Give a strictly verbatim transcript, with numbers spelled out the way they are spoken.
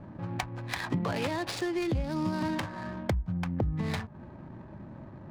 бояться велела.